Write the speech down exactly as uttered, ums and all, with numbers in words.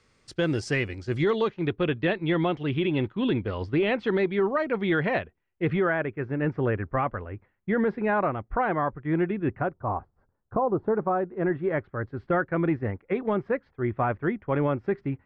Spend the savings. If you're looking to put a dent in your monthly heating and cooling bills, the answer may be right over your head. If your attic isn't insulated properly, you're missing out on a prime opportunity to cut costs. Call the certified energy experts at Star Companies, Incorporated, eight one six, three five three, two one six zero